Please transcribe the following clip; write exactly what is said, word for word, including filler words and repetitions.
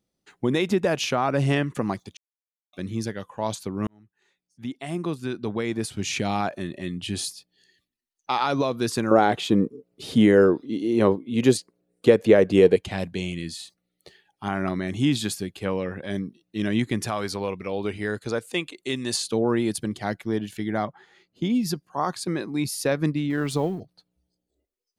When they did that shot of him from like the and he's like across the room, the angles, the, the way this was shot, and and just I, I love this interaction here. You know, you just get the idea that Cad Bane is, I don't know, man, he's just a killer. And, you know, you can tell he's a little bit older here because I think in this story it's been calculated, figured out, he's approximately seventy years old.